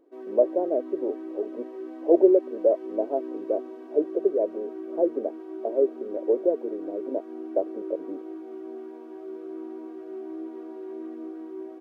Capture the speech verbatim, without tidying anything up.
ꯃꯁꯥꯟꯅ ꯑꯁꯤꯕꯨ ꯍꯧꯖꯤꯛ ꯍꯧꯒꯠꯂꯛꯂꯤꯕ ꯅꯍꯥꯁꯤꯡꯗ ꯍꯩꯇꯕ ꯌꯥꯗꯦ ꯍꯥꯏꯗꯨꯅ ꯑꯍꯜꯁꯤꯡꯅ ꯑꯣꯖꯥ ꯒꯨꯔꯨ ꯅꯥꯏꯗꯨꯅ ꯇꯥꯛꯄꯤ ꯇꯝꯕꯤ